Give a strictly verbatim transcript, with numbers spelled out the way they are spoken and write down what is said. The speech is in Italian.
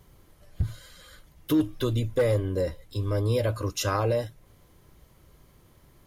Tutto dipende, in maniera cruciale,